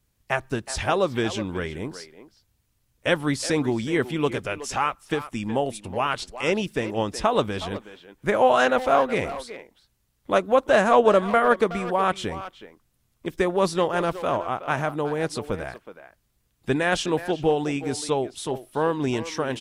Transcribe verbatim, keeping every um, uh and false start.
at the television ratings. Every single year, if you look at the top fifty most watched anything on television, they're all N F L games. Like, what the hell would America be watching if there was no N F L? I, I have no answer for that. The National Football League is so so firmly entrenched